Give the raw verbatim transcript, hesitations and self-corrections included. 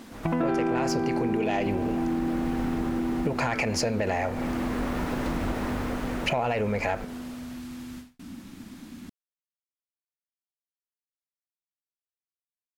โปรเจกต์ล่าสุดที่คุณดูแลอยู่ลูกค้าแคนเซิลไปแล้วเพราะอะไรรู้ไหมครับ